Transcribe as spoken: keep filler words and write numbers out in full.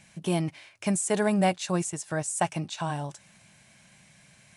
begin considering their choices for a second child.